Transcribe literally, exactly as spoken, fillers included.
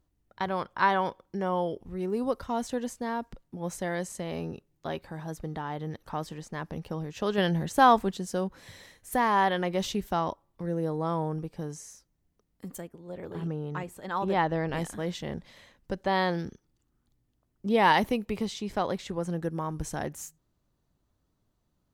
I don't I don't know really what caused her to snap. Well, Sarah's saying like her husband died and it caused her to snap and kill her children and herself, which is so sad. And I guess she felt really alone because it's like literally I mean iso- and all the, yeah they're in yeah. isolation. But then yeah I think because she felt like she wasn't a good mom besides